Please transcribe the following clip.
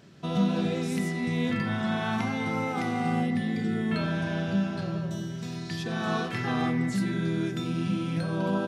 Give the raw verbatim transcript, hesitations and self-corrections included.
Emmanuel shall come to thee.